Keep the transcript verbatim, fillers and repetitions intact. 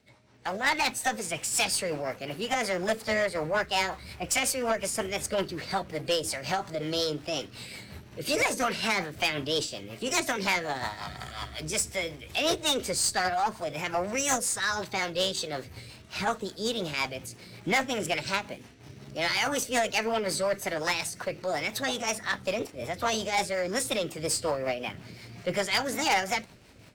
A lot of that stuff is accessory work, and if you guys are lifters or work out, accessory work is something that's going to help the base or help the main thing. If you guys don't have a foundation, if you guys don't have a, just a, anything to start off with, have a real solid foundation of healthy eating habits, nothing's going to happen. You know, I always feel like everyone resorts to the last quick bullet. That's why you guys opted into this. That's why you guys are listening to this story right now. Because I was there. I was at